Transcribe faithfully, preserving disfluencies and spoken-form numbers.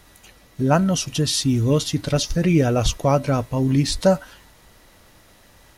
L'anno successivo si trasferì alla squadra paulista